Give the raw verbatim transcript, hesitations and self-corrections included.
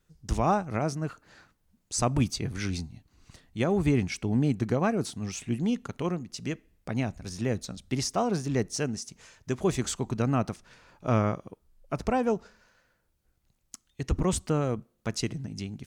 два разных события в жизни. Я уверен, что уметь договариваться нужно с людьми, которыми тебе понятно, разделяют ценности. Перестал разделять ценности, да пофиг, сколько донатов э, отправил, это просто потерянные деньги.